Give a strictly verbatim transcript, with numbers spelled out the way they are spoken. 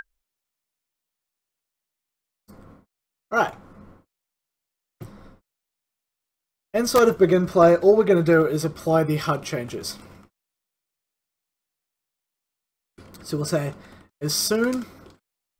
Alright. Inside of begin play, all we're going to do is apply the H U D changes. So we'll say, as soon